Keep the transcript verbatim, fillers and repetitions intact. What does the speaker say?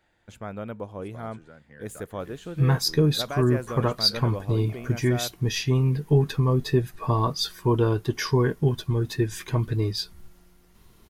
دانشمندان بهایی هم استفاده شده. Masco Screw Products Company produced machined automotive parts for the Detroit automotive companies.